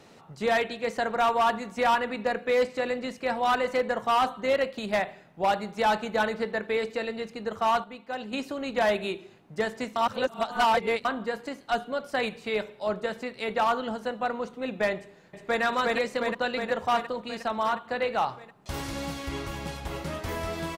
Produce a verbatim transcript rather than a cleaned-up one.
J I T के सरबराह वाजिद ज़िया ने भी दरपेश चैलेंजेस के हवाले से दरखास्त दे रखी है। वाजिद ज़िया की जानिब से दरपेश चैलेंजेस की दरखास्त भी कल ही सुनी जाएगी। जस्टिस जस्टिस अजमत सईद शेख और जस्टिस एजाजुल हसन पर मुश्तमिल बेंच पनामा से मुतल्लिक दरखास्तों की समाअत करेगा।